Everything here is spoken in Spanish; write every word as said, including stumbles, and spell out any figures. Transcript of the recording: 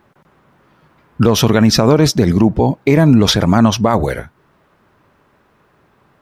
Los organizadores del grupo eran los hermanos Bauer.